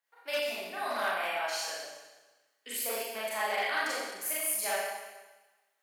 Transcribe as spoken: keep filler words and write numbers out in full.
ve kendini onarmaya başladı. Üstelik metaller ancak yüksek sıcak